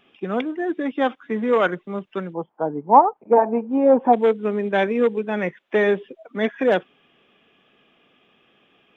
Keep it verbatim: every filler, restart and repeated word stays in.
κοινότητες έχει αυξηθεί ο αριθμός των υποσκατοικών. Οι κατοικίες από εβδομήντα δύο που ήταν εχθές μέχρι